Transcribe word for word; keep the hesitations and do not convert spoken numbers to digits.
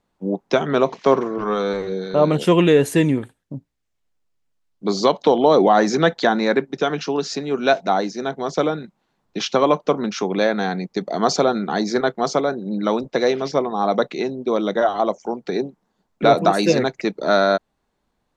وبتعمل اكتر. اه، من آه، شغل سينيور. بالظبط والله. وعايزينك يعني يا ريت بتعمل شغل السينيور، لا ده عايزينك مثلا تشتغل اكتر من شغلانه. يعني تبقى مثلا عايزينك مثلا لو انت جاي مثلا على باك اند ولا جاي على فرونت اند، تبقى لا ده فول عايزينك ستاك. تبقى